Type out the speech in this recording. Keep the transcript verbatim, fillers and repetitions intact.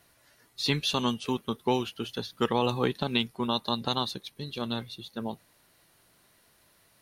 Simson on suutnud kohustustest kõrvale hoida ning kuna ta on tänaseks pensionär, siis temalt